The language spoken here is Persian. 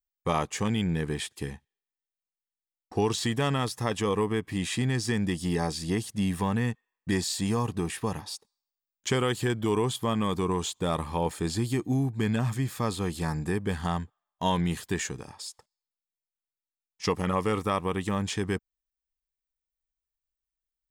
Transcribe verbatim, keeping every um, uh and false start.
و چنین نوشت که پرسیدن از تجارب پیشین زندگی از یک دیوانه بسیار دشوار است، چرا که درست و نادرست در حافظه او به نحوی فزاینده به هم آمیخته شده است. شوپنهاور درباره آنچه به